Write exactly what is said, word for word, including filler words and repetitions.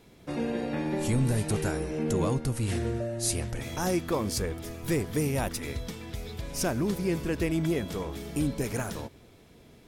Hyundai Total, tu auto bien, siempre. iConcept de B H. Salud y entretenimiento integrado.